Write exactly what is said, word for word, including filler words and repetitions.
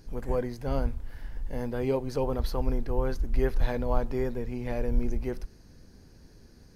with okay. what he's done. And uh, he's opened up so many doors. The gift, I had no idea that he had in me the gift